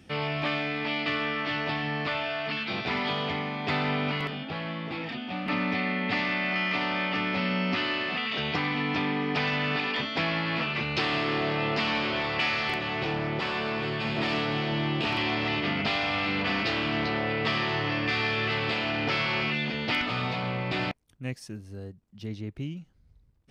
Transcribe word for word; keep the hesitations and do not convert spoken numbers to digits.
Next is uh, J J P.